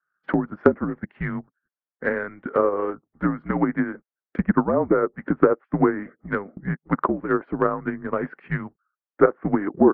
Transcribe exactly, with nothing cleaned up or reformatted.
toward the center of the cube, and uh, there was no way to, to get around that because that's the way, you know, it, with cold air surrounding an ice cube, that's the way it works.